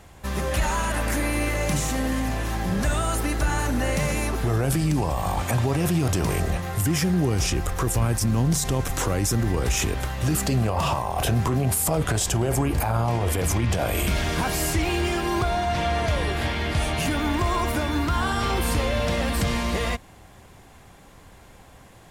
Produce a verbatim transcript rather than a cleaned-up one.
Wherever you are and whatever you're doing, Vision Worship provides non-stop praise and worship, lifting your heart and bringing focus to every hour of every day. I've seen you move, you move the mountains.